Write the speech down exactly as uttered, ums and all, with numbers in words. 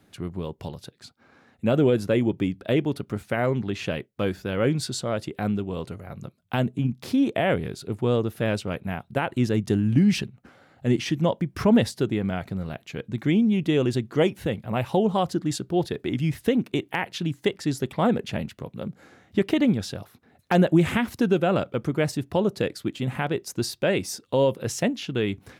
with world politics. In other words, they would be able to profoundly shape both their own society and the world around them. And in key areas of world affairs right now, that is a delusion, and it should not be promised to the American electorate. The Green New Deal is a great thing, and I wholeheartedly support it. But if you think it actually fixes the climate change problem, you're kidding yourself. And that we have to develop a progressive politics which inhabits the space of essentially